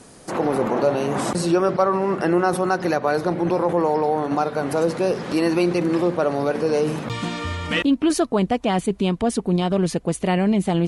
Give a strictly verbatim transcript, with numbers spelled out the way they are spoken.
¿Cómo se portan ellos? Si yo me paro en, un, en una zona que le aparezcan puntos rojos, luego, luego me marcan. ¿Sabes qué? Tienes veinte minutos para moverte de ahí. Incluso cuenta que hace tiempo a su cuñado lo secuestraron en San Luis